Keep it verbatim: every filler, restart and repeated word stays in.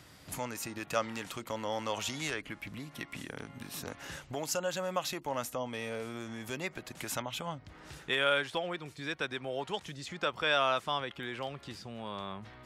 Des fois, on essaye de terminer le truc en, en orgie avec le public. Et puis, euh, ça... bon, ça n'a jamais marché pour l'instant, mais euh, venez, peut-être que ça marchera. Et euh, justement, oui, donc tu disais, tu as des bons retours. Tu discutes après à la fin avec les gens qui sont... Euh...